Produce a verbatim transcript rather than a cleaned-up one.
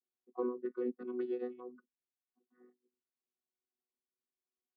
económico ahorita no me llega el nombre.